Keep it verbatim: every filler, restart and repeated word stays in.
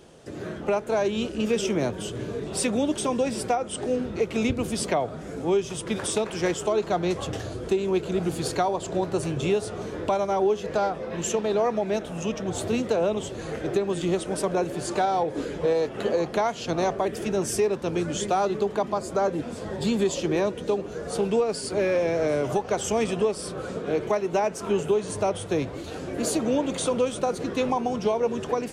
Para atrair investimentos. Segundo, que são dois estados com equilíbrio fiscal. Hoje o Espírito Santo já historicamente tem um equilíbrio fiscal, as contas em dias. Paraná hoje está no seu melhor momento dos últimos trinta anos em termos de responsabilidade fiscal, é, é, caixa, né, a parte financeira também do estado, então capacidade de investimento. Então são duas é, vocações e duas é, qualidades que os dois estados têm. E segundo, que são dois estados que têm uma mão de obra muito qualificada.